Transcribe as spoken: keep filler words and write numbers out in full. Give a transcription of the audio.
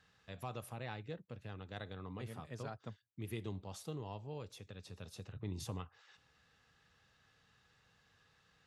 eh, vado a fare Eiger perché è una gara che non ho mai fatto, esatto. Mi vedo un posto nuovo, eccetera, eccetera, eccetera. Quindi insomma